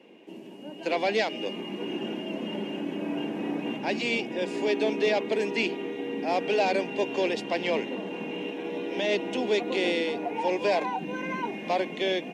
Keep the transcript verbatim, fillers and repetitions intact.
trabajando. Allí fue donde aprendí a hablar un poco el español. Me tuve que volver porque